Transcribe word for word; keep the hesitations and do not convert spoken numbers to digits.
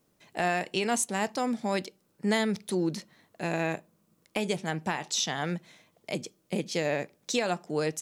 Én azt látom, hogy nem tud egyetlen párt sem egy, egy kialakult